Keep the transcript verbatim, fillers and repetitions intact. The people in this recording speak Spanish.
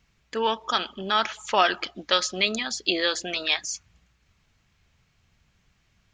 Tuvo con Norfolk dos niños y dos niñas.